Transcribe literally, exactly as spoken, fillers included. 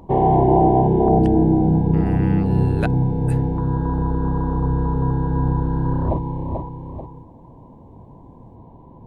مم، لا.